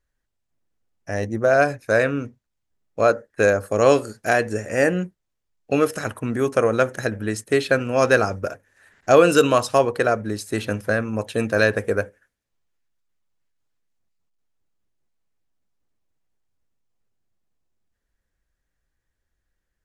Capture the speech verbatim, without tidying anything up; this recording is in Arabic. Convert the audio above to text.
عادي بقى، فاهم؟ وقت فراغ قاعد زهقان، قوم افتح الكمبيوتر ولا افتح البلاي ستيشن واقعد العب بقى. او انزل مع اصحابك العب بلاي ستيشن، فاهم؟ ماتشين تلاتة كده.